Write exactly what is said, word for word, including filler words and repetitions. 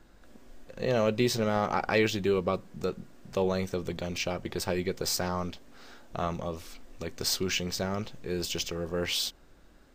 you know, a decent amount. I, I usually do about the the length of the gunshot, because how you get the sound um, of like the swooshing sound is just a reverse